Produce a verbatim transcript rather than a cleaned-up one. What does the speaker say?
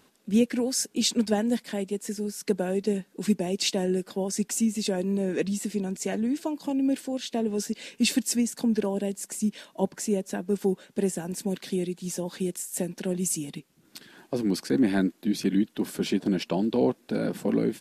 Wie gross ist die Notwendigkeit, jetzt so ein Gebäude auf die Beine zu stellen? Quasi es ist ein riesen finanzieller Aufwand, kann ich mir vorstellen. Was ist für die Swisscom der Anreiz gewesen, abgesehen jetzt eben von Präsenz markieren, die Sache jetzt zu zentralisieren? Also man muss sehen, wir haben unsere Leute auf verschiedenen Standorten äh, vorläufig